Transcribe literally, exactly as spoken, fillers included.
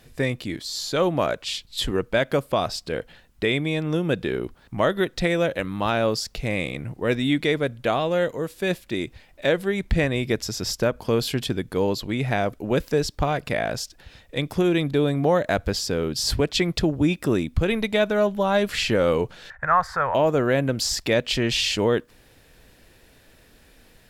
Thank you so much to Rebecca Foster, Damian Lumadou, Margaret Taylor, and Miles Kane. Whether you gave a dollar or fifty, every penny gets us a step closer to the goals we have with this podcast, including doing more episodes, switching to weekly, putting together a live show, and also all the random sketches, short